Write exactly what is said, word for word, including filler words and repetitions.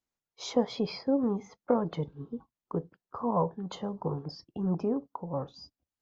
Yoshizumi's progeny would become shoguns in due course.